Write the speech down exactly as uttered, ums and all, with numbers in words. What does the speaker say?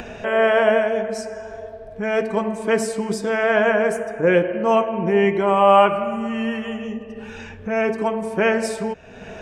et confessus est, et non negavit, et confessus